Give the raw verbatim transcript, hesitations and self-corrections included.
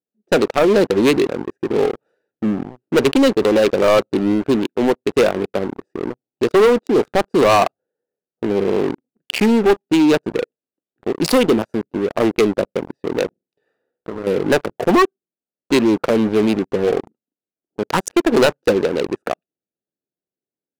なんで考えた上でなんですけど、うん。まあ、できないことないかなっていうふうに思って手を挙げたんですよね。で、そのうちの二つは、あの、急募っていうやつで、急いでますっていう案件だったんですよね。えー、なんか困ってる感じを見ると、助けたくなっちゃうじゃないですか。